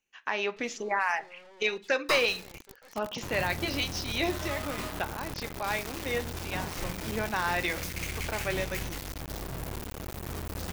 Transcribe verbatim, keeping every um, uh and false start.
Aí eu pensei, ah, eu também. Só que será que a gente ia se aguentar? Tipo, ai, um mês assim, ah, sou um milionário, tô trabalhando aqui.